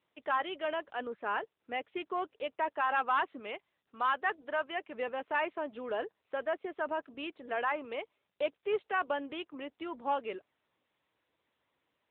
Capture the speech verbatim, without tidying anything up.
अधिकारीगणक अनुसार मेक्सिकोक एकटा कारावासमे मादक द्रव्यक व्यवसायसँ जुड़ल सदस्यसभक बीच लड़ाइमे एकतीसटा बन्दीक मृत्यु भऽ गेल।